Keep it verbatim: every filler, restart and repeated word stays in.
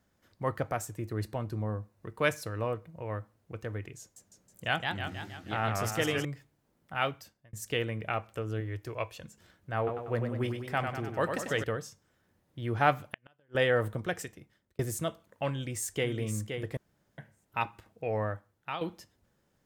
more capacity to respond to more requests or load or whatever it is. Yeah, yeah, yeah. yeah, yeah. Um, so scaling out and scaling up, those are your two options. Now, when, when we, we come, come to orchestrators, you have another layer of complexity because it's not only scaling, scaling the up or out,